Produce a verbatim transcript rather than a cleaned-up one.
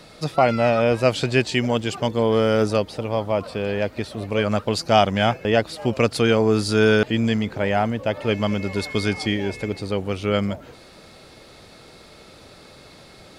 To fajne, zawsze dzieci i młodzież mogą zaobserwować, jak jest uzbrojona polska armia, jak współpracują z innymi krajami. Tak, tutaj mamy do dyspozycji, z tego co zauważyłem,